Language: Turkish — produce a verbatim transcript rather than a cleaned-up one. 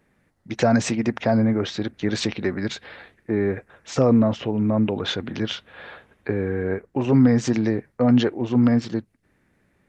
Bir tanesi gidip kendini gösterip geri çekilebilir. Ee, sağından solundan dolaşabilir. Ee, uzun menzilli, önce uzun menzilli